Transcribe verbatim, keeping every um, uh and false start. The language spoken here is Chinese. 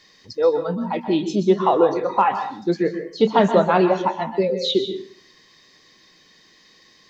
我觉得我们还可以继续讨论这个话题，就是去探索哪里的海岸更有趣。